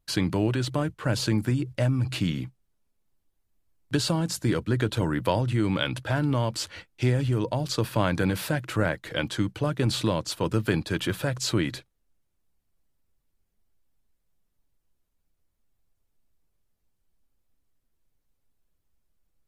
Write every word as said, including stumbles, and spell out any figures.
mixing board is by pressing the M key. Besides the obligatory volume and pan knobs, here you'll also find an effect rack and two plug-in slots for the Vintage Effect Suite.